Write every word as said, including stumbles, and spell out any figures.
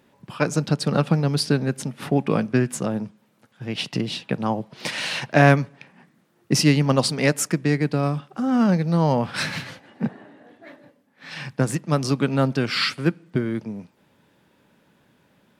Präsentation anfangen, da müsste jetzt ein Foto, ein Bild sein. Richtig, genau. Ähm, ist hier jemand aus dem Erzgebirge da? Ah, genau. Da sieht man sogenannte Schwibbögen.